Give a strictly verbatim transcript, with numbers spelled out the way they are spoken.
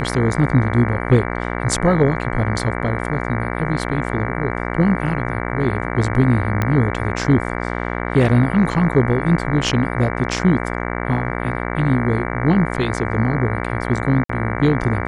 there was nothing to do but wait, and Spargo occupied himself by reflecting that every spadeful of earth thrown out of that grave was bringing him nearer to the truth. He had an unconquerable intuition that the truth of, at any rate, one phase of the Marbury case was going to be revealed to them